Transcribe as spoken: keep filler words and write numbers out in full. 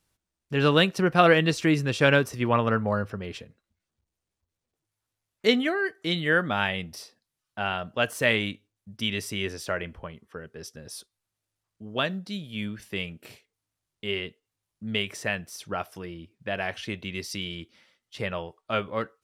There's a link to Propeller Industries in the show notes if you want to learn more information. In your in your mind, um, let's say D two C is a starting point for a business. When do you think it makes sense, roughly, that actually a D two C channel uh, or